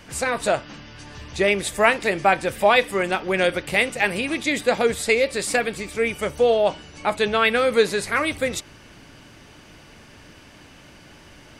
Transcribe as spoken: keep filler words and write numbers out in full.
Sauter. James Franklin bagged a fifer in that win over Kent, and he reduced the hosts here to seventy-three for four after nine overs as Harry Finch